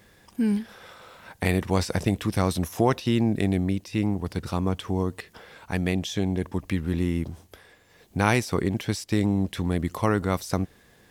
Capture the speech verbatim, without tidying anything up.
Mm. And it was, I think, two thousand fourteen, in a meeting with a dramaturg, I mentioned it would be really nice or interesting to maybe choreograph some